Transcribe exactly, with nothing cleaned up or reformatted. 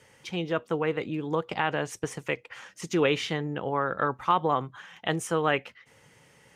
change up the way that you look at a specific situation or or problem. And so like